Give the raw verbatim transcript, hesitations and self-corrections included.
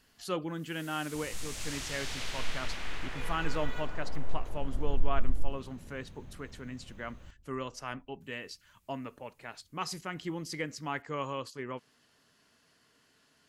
Episode one hundred nine of the Wakefield Trinity Heritage Podcast. You can find us on podcasting platforms worldwide and follow us on Facebook, Twitter and Instagram for real-time updates on the podcast. Massive thank you once again to my co-host Lee Rob.